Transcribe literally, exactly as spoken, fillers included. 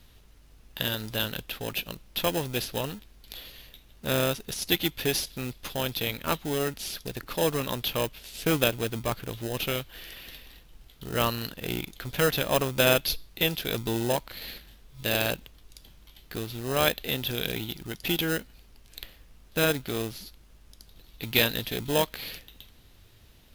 and then a torch on top of this one, uh, a sticky piston pointing upwards with a cauldron on top, fill that with a bucket of water, run a comparator out of that into a block that goes right into a repeater, that goes again into a block,